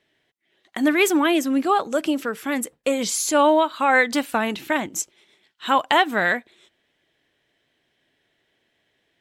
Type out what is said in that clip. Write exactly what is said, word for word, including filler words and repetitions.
And the reason why is when we go out looking for friends, it is so hard to find friends. However,